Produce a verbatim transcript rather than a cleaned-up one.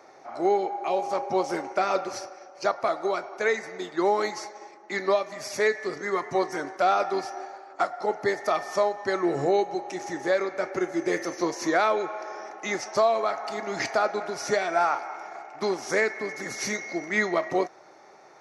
Pagou aos aposentados, já pagou a três milhões e novecentos mil aposentados a compensação pelo roubo que fizeram da Previdência Social, e só aqui no estado do Ceará, duzentos e cinco mil aposentados.